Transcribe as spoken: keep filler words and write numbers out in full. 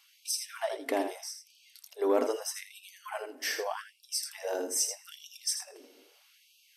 Hicieron a Icanes, lugar donde se ignoraron Joan y Soledad siendo Idris el